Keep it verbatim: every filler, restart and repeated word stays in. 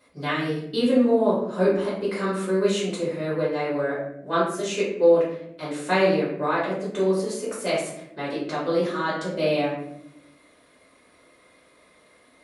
Nay, even more, hope had become fruition to her when they were once a shipboard, and failure right at the doors of success made it doubly hard to bear.